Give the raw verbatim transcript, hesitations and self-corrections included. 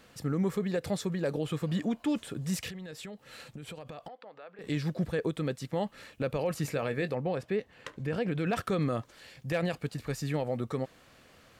l'homophobie, la transphobie, la grossophobie ou toute discrimination ne sera pas entendable et je vous couperai automatiquement la parole si cela arrivait dans le bon respect des règles de l'Arcom. Dernière petite précision avant de commencer.